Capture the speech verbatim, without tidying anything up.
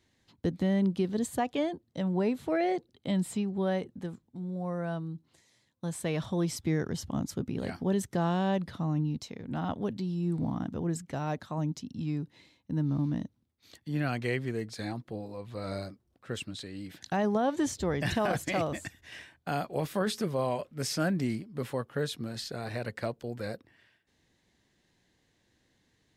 But then give it a second and wait for it and see what the more, um, let's say, a Holy Spirit response would be like. Yeah. What is God calling you to? Not what do you want, but what is God calling to you in the moment? You know, I gave you the example of uh, Christmas Eve. I love this story. Tell us, I mean, tell us. Uh, well, first of all, the Sunday before Christmas, I had a couple that